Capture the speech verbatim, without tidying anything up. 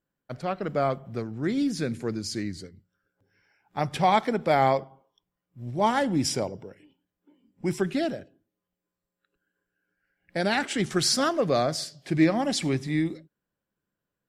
I'm talking about the reason for the season. I'm talking about why we celebrate. We forget it. And actually, for some of us, to be honest with you,